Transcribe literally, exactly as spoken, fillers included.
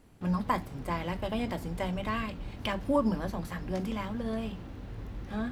มันต้องตัดสินใจแล้วแกก็ยังตัดสินใจไม่ได้แกพูดเหมือนว่าสองสามเดือนที่แล้วเลยฮะ